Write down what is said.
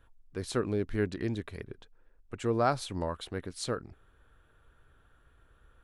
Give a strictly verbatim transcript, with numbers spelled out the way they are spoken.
They certainly appeared to indicate it, but your last remarks make it certain.